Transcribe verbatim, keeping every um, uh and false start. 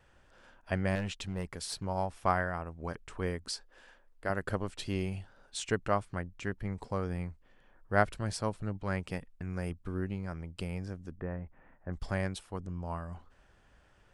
I managed to make a small fire out of wet twigs, got a cup of tea, stripped off my dripping clothing, wrapped myself in a blanket, and lay brooding on the gains of the day and plans for the morrow.